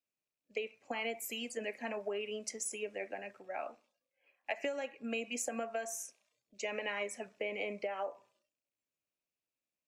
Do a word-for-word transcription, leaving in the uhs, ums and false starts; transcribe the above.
they've planted seeds and they're kind of waiting to see if they're going to grow. I feel like maybe some of us Geminis have been in doubt